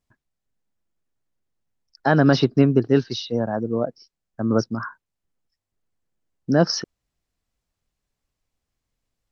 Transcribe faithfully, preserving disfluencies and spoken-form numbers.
انا ماشي اتنين بالليل في الشارع دلوقتي لما بسمعها. نفس